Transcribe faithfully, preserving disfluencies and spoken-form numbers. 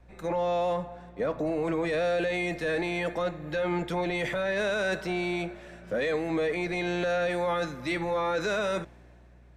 يقول يا ليتني قدمت لحياتي فيومئذ لا يعذب عذابه